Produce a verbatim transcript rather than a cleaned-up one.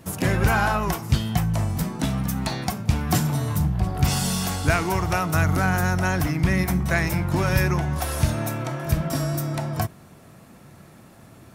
Quebrados, la gorda marrana alimenta en cueros